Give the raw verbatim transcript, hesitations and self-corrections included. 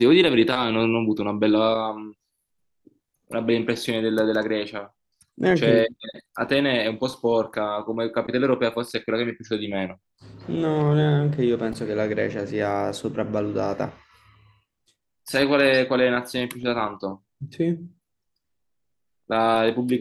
Devo dire la verità, non, non ho avuto una bella, una bella impressione del- della Grecia. Neanche io. Cioè, Atene è un po' sporca, come capitale europea forse è quella che mi è piaciuta di meno. No, neanche io penso che la Grecia sia sopravvalutata. Sai quale, quale nazione mi è piaciuta tanto? Sì. La Repubblica